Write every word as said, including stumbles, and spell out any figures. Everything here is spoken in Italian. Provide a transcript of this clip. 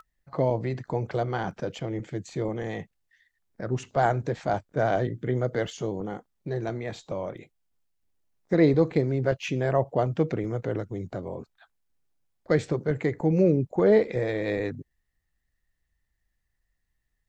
Covid conclamata, c'è un'infezione ruspante fatta in prima persona nella mia storia. Credo che mi vaccinerò quanto prima per la quinta volta. Questo perché comunque eh,